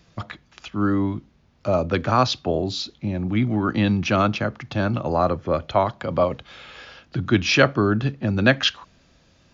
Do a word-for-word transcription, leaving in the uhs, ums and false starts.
through uh, the Gospels, and we were in John chapter ten, a lot of uh, talk about the Good Shepherd, and the next